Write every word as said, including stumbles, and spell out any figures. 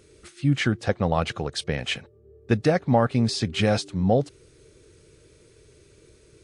future technological expansion. The deck markings suggest multiple